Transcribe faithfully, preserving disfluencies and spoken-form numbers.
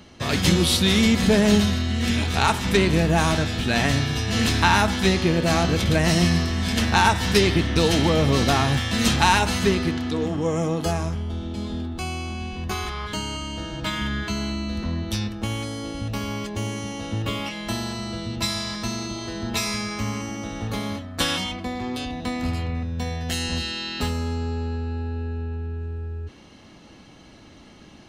While you were sleeping, I figured out a plan. I figured out a plan. I figured the world out. I figured the world out.